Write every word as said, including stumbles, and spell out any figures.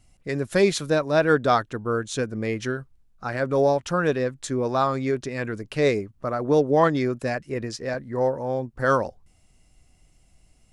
In the face of that letter, Doctor Bird, said the Major, I have no alternative to allowing you to enter the cave, but I will warn you that it is at your own peril.